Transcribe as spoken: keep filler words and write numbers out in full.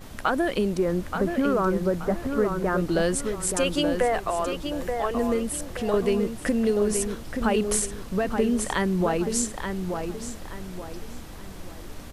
Other Indians, the Hurons, were desperate gamblers, staking their all, ornaments, clothing, canoes, pipes, weapons, and wives.